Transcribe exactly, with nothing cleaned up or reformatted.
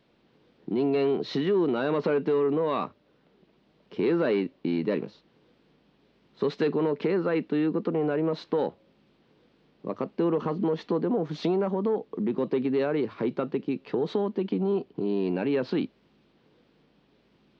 人間始終悩まされておるのは経済であります。そしてこの経済ということになりますと、分かっておるはずの人でも不思議なほど利己的であり排他的競争的になりやすい。